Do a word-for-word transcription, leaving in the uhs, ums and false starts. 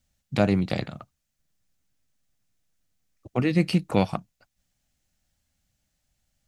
誰みたいな。これで結構は、